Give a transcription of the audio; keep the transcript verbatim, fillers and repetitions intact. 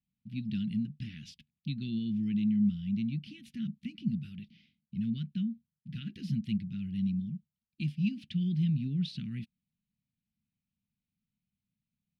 you've done in the past. You go over it in your mind, and you can't stop thinking about it. You know what, though? God doesn't think about it anymore. If you've told him you're sorry